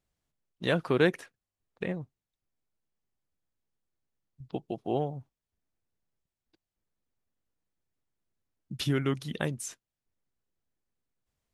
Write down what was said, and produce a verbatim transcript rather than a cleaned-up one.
Ya, correcto. Creo. Bo, bo, bo. Biologie eins.